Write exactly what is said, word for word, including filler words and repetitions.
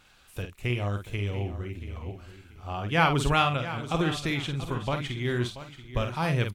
that K R K O radio. Uh, yeah, I was around uh, other stations for a bunch of years, but I have